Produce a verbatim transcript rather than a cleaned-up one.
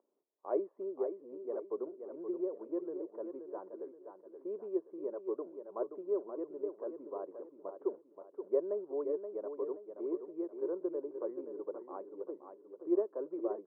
ஐ C S E எனப்படும் இந்திய உயர்நிலை கல்வி சான்றிதழ், சி பி எஸ் இ எனப்படும் மத்திய உயர்நிலை கல்வி வாரியம் மற்றும் என் ஐ ஓ எஸ் எனப்படும் தேசிய திறந்தநிலை பள்ளி நிறுவனம் ஆகியவை பிற கல்வி வாரியம்.